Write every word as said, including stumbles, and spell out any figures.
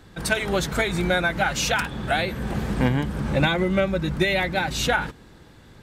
I'll tell you what's crazy, man. I got shot, right? Mm-hmm. And I remember the day I got shot.